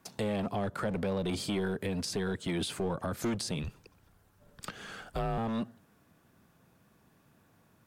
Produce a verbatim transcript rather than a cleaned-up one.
and our credibility here in Syracuse for our food scene. Um,